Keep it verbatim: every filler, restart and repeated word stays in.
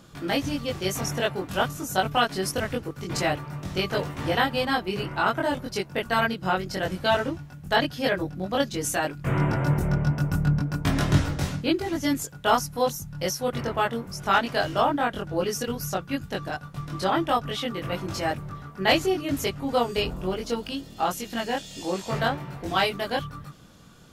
Nigeria దేశస్తులకు drugs సరఫరా చేస్తున్నట్టు గుర్తించారు. దీంతో ఎలాగైనా వీరి ఆగడాలకు చెక్ పెట్టాలని భావించిన అధికారులు తనిఖీలను ముమ్మరం చేశారు. ఇంటెలిజెన్స్ టాస్క్ ఫోర్స్ ఎస్ఓటీతో పాటు స్థానిక లా అండ్ ఆర్డర్ పోలీసులు సంయుక్తంగా జాయింట్ ఆపరేషన్ నిర్వహించారు. నైజీరియన్స్ ఎక్కువగా ఉండే టోలిచౌకి, ఆసిఫ్ నగర్, గోల్కొండ, హుమాయూన్ నగర్,